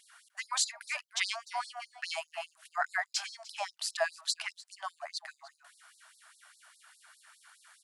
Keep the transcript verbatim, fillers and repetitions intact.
There was a great jangling and banging, for our tin camp stoves kept the noise going.